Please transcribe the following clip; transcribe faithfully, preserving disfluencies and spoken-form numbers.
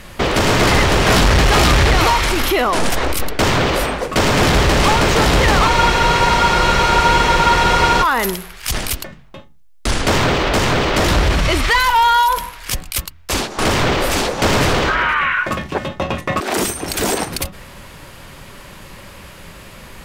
Multi-kill! Ultra-kill! On! Is that all?